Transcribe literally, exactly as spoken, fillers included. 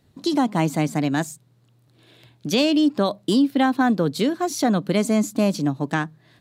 期が開催されます。 J リートインフラファンドじゅうはち社のプレゼンステージのほか、